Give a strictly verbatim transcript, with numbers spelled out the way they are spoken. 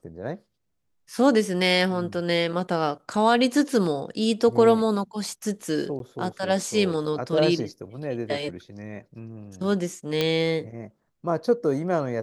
ってんじゃない？そうですね、うん。ほんとね、また変わりつつも、いいところね。も残しつつ、そうそうそう新しいものをそう。新しい取り入れて人もね、出てくるみたいな。しね。うん。そうですね。ね。まあちょっと今のや